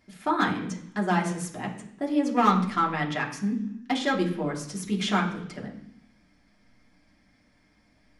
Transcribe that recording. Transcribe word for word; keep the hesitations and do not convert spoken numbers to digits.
Find, as I suspect, that he has wronged Comrade Jackson, I shall be forced to speak sharply to him.